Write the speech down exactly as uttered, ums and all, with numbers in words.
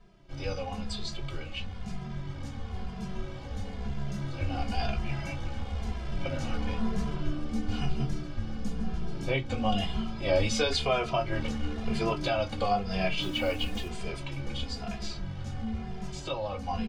The other one, it's just a bridge. They're not mad at me, right? Better not be. Take the money. Yeah, he says five hundred. If you look down at the bottom, they actually charge you two fifty, which is nice. It's still a lot of money.